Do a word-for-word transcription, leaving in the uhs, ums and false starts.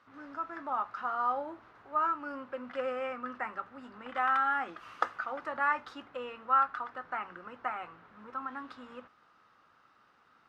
มึงก็ไปบอกเขาว่ามึงเป็นเกย์มึงแต่งกับผู้หญิงไม่ได้เขาจะได้คิดเองว่าเขาจะแต่งหรือไม่แต่งมึงไม่ต้องมานั่งคิด